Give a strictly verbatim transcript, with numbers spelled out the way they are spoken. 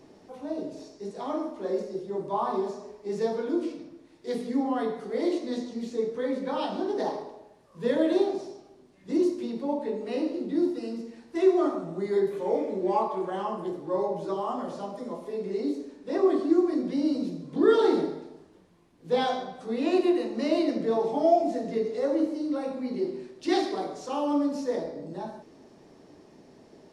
Place. It's out of place if your bias is evolution. If you are a creationist, you say, praise God, look at that. There it is. These people could make and do things. They weren't weird folk who walked around with robes on or something, or fig leaves. They were human beings, brilliant, that created and made and built homes and did everything like we did. Just like Solomon said, nothing.